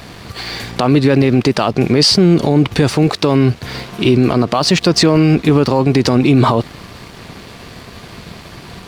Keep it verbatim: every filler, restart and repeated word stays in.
Damit werden eben die Daten gemessen und per Funk dann eben an eine Basisstation übertragen, die dann im Haus